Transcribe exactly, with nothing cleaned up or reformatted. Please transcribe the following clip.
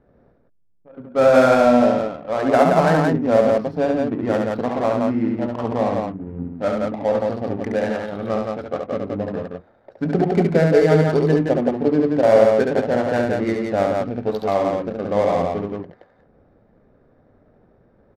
طيب آه، يعني انا عايز يعني مثلا يعني بصراحه انا عندي كام خبره عن فاهم حوار السفر وكده يعني عشان انا سافرت اكتر من مره. بس انت ممكن كان ايه يعني تقول لي انت المفروض انت تسافر سنه تعمل ايه؟ انت مسافر فسحه ولا مسافر دور على شغل؟